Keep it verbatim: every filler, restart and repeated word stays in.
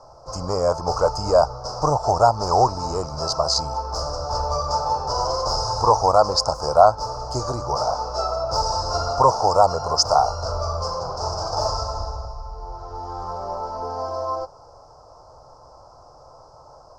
Τη Νέα Δημοκρατία προχωράμε όλοι οι Έλληνες μαζί. Προχωράμε σταθερά και γρήγορα. Προχωράμε μπροστά.